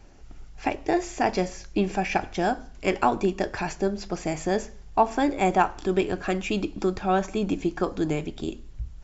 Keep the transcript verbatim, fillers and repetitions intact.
factors such as infrastructure and outdated customs processes often add up to make A country notoriously difficult to navigate